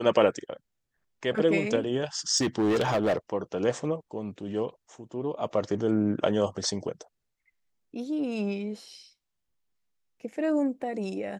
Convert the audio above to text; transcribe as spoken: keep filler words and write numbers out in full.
Una para ti. A ver. ¿Qué Ok. preguntarías si pudieras hablar por teléfono con tu yo futuro a partir del año dos mil cincuenta? Ish, ¿qué preguntaría?